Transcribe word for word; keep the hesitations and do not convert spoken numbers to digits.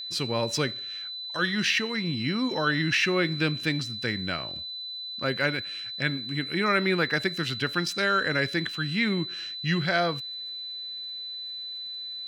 So well, it's like, are you showing you, or are you showing them things that they know? Like, I, and you know what I mean? Like, I think there's a difference there. And I think for you, you have